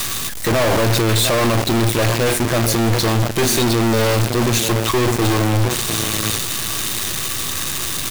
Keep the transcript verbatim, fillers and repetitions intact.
Genau, heute schauen, ob du mir vielleicht helfen kannst, um so ein bisschen so eine Doppelstruktur für so ein